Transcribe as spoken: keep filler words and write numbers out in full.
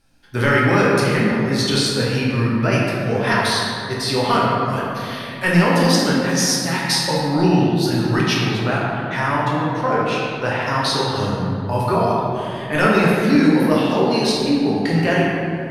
The very word temple is just the Hebrew beit, or house. It's your home, right? And the Old Testament has stacks of rules and rituals about how to approach the house or home of God. And only a few of the holiest people can gain